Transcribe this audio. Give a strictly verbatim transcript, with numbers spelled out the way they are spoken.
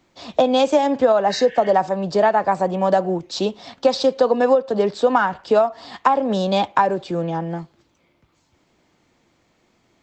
Enne esempio la scelta della famigerata casa di moda Gucci, che ha scelto come volto del suo marchio Armine Arutunian.